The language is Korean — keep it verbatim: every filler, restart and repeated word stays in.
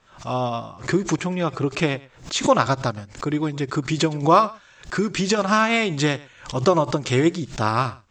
어, 교육부총리가 그렇게 치고 나갔다면, 그리고 이제 그 비전과 그 비전 하에 이제 어떤 어떤 계획이 있다.